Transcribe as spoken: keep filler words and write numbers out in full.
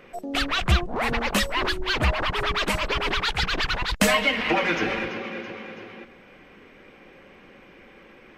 What is it?